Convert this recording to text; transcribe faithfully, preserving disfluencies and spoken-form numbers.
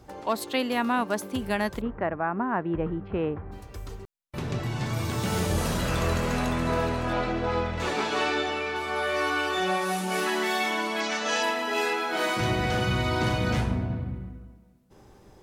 ઓસ્ટ્રેલિયામાં વસ્તી ગણતરી કરવામાં આવી રહી છે.